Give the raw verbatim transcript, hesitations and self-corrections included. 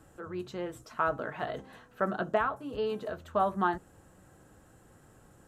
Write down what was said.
reaches toddlerhood. From about the age of twelve months